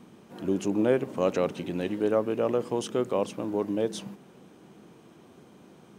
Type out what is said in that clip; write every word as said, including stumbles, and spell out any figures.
Լուծումներ, վաճառքի գների վերաբերյալ է խոսքը, կարծում եմ, որ մեծ